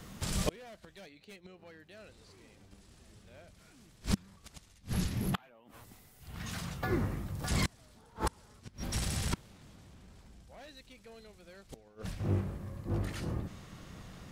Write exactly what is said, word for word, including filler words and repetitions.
Oh yeah, I forgot. You can't move while you're down in this game. That. I don't. Why does it keep going over there for?